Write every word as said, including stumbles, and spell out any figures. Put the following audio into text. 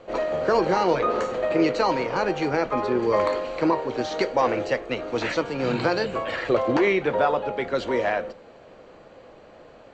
Colonel Connolly, can you tell me, how did you happen to uh, come up with this skip bombing technique? Was it something you invented? Look, we developed it because we had to.